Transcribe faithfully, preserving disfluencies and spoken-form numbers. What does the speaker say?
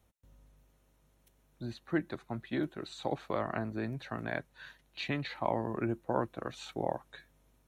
The spread of computers, software and the Internet changed how reporters work.